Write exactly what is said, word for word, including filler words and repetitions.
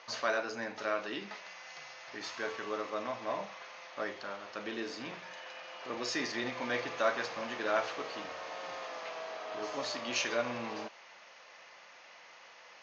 As falhadas na entrada aí. Eu espero que agora vá normal. Aí tá, tá belezinho. Para vocês verem como é que tá a questão de gráfico aqui. Eu consegui chegar num